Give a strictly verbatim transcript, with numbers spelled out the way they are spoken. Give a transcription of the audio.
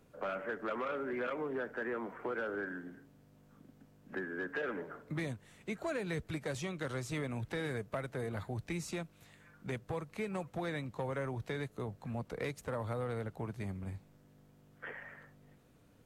Para reclamar, digamos, ya estaríamos fuera del... De, de término. Bien, ¿y cuál es la explicación que reciben ustedes de parte de la justicia de por qué no pueden cobrar ustedes como ex trabajadores de la Curtiembre?